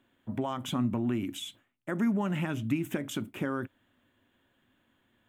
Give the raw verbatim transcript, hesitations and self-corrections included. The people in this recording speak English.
blocks on beliefs. Everyone has defects of character.